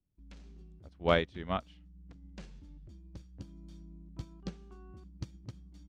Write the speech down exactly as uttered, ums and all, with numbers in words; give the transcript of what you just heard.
That's way too much.